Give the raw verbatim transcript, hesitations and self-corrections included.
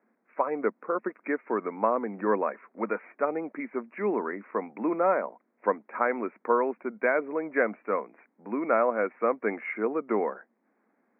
Find the perfect gift for the mom in your life with a stunning piece of jewelry from Blue Nile. From timeless pearls to dazzling gemstones, Blue Nile has something she'll adore.